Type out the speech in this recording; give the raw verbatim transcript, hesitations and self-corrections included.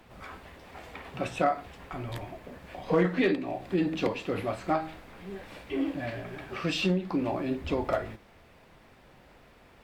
私はあの保育園の園長をしておりますが、えー、伏見区の園長会